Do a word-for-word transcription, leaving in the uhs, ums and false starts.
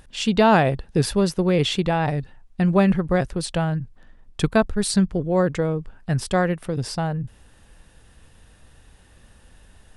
She died, this was the way she died, and when her breath was done, took up her simple wardrobe and started for the sun.